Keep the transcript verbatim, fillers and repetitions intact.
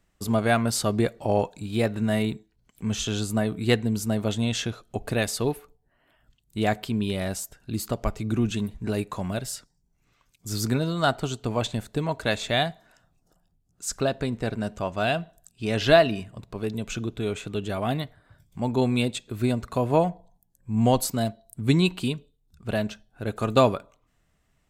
Rozmawiamy sobie o jednej, myślę, że z naj, jednym z najważniejszych okresów, jakim jest listopad i grudzień dla e-commerce. Ze względu na to, że to właśnie w tym okresie sklepy internetowe, jeżeli odpowiednio przygotują się do działań, mogą mieć wyjątkowo mocne wyniki, wręcz rekordowe.